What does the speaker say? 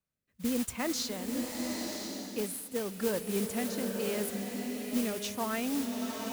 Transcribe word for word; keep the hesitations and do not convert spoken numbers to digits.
The intention is still good. The intention is, you know, trying